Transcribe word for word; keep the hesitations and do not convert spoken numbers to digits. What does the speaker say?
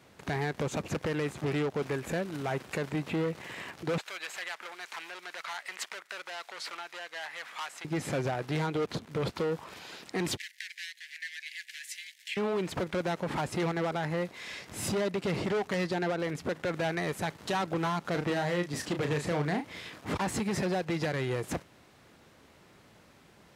हैं तो सबसे पहले इस वीडियो को दिल से लाइक कर दीजिए। दोस्तों जैसा कि आप लोगों ने थंबनेल में देखा, इंस्पेक्टर दया को सुना दिया गया है फांसी की सज़ा। जी हाँ दोस्तों, इंस्पेक्टर दया को होने वाली है फांसी। क्यों इंस्पेक्टर दया को फांसी होने वाला है? सीआईडी के हीरो कहे जाने वाले इंस्पेक्टर दया ने ऐसा क्या गुनाह कर दिया है जिसकी वजह से उन्हें फांसी की सज़ा दी जा रही है? सब